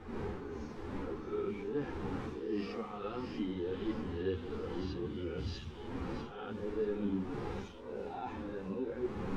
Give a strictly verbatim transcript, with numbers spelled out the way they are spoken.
الشعراء في عيد السيد على أحلى موعد